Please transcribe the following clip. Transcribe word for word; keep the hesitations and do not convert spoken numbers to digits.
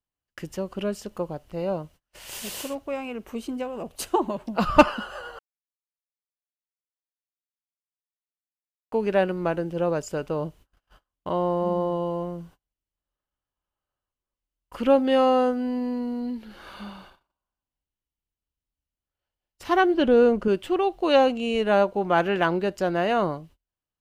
그죠? 그랬을 것 같아요. 프로 고양이를 부신 적은 없죠. 꼭이라는 말은 들어봤어도 어 음. 그러면 사람들은 그 초록 고양이라고 말을 남겼잖아요.